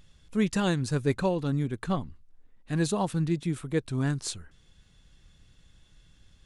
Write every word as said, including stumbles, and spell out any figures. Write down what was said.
Three times have they called on you to come, and as often did you forget to answer.